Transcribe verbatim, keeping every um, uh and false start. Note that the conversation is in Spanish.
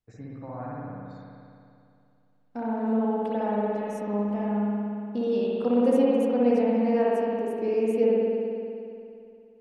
Cinco años. Ah, no, claro, ya es hora. ¿Y cómo te sientes con ella en general? ¿Sientes que es